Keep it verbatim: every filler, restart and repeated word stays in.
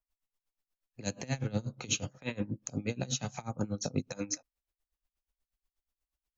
La terra que xafem també la xafaven els habitants abans.